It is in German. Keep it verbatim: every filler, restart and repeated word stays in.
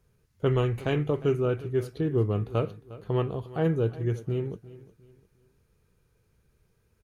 Wenn man kein doppelseitiges Klebeband hat, kann man auch einseitiges nehmen.